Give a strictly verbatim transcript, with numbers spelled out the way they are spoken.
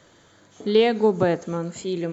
лего бэтмен фильм